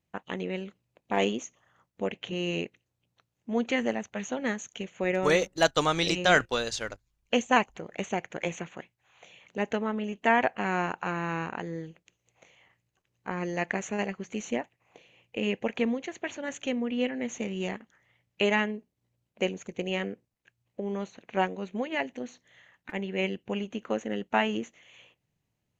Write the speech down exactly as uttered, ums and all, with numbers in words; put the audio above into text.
a, a nivel país, porque muchas de las personas que fueron, Fue la toma militar, eh, puede ser. exacto, exacto, esa fue. La toma militar a, a- al- a la Casa de la Justicia, eh, porque muchas personas que murieron ese día eran de los que tenían unos rangos muy altos a nivel políticos en el país